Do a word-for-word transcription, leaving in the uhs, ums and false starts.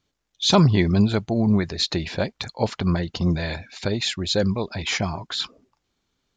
Some humans are born with this defect, often making their face resemble a shark's.